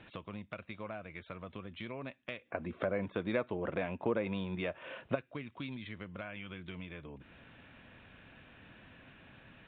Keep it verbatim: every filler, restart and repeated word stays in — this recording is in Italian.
con il particolare che Salvatore Girone è, a differenza di La Torre, ancora in India da quel quindici febbraio del duemiladodici.